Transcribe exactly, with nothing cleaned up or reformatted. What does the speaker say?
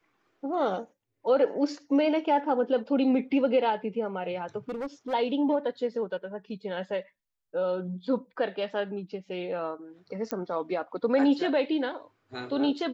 हाँ। और उसमें ना क्या था, मतलब थोड़ी मिट्टी वगैरह आती थी हमारे यहाँ, तो फिर वो स्लाइडिंग बहुत अच्छे से होता था, था खींचना ऐसे अ, झुक करके ऐसा नीचे से, अम, कैसे समझाओ भी आपको, तो मैं नीचे अच्छा। बैठी ना, हाँ तो हाँ। नीचे